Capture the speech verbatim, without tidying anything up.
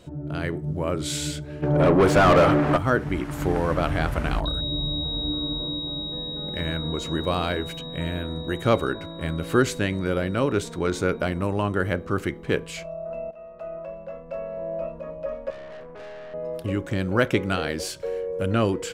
I was uh, without a, a heartbeat for about half an hour and was revived and recovered. And the first thing that I noticed was that I no longer had perfect pitch. You can recognize a note